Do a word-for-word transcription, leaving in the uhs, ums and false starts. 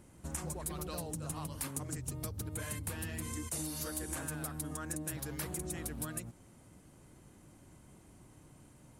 I'm walking my dog, the holler. I'ma hit you up with the bang bang. You fools recognize and lock me running things and make you change the running.